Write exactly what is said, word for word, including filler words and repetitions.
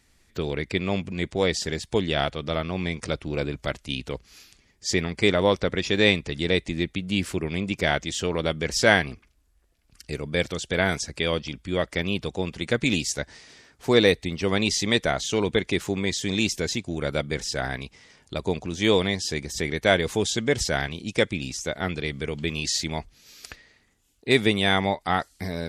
che non ne può essere spogliato dalla nomenclatura del partito. Se non che la volta precedente gli eletti del P D furono indicati solo da Bersani e Roberto Speranza, che è oggi il più accanito contro i capilista, fu eletto in giovanissima età solo perché fu messo in lista sicura da Bersani. La conclusione, se il segretario fosse Bersani, i capilista andrebbero benissimo. E veniamo a eh,